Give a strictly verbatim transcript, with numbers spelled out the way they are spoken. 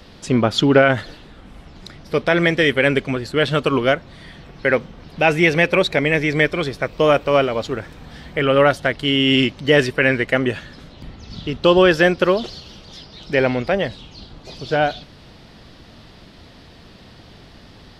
sin basura, totalmente diferente, como si estuvieras en otro lugar, pero das diez metros, caminas diez metros y está toda, toda la basura. El olor hasta aquí ya es diferente, cambia. Y todo es dentro de la montaña. O sea,